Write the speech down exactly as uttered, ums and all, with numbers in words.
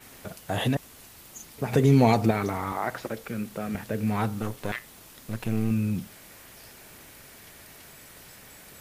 احنا محتاجين معادلة، على عكسك انت محتاج معادلة وبتاع. لكن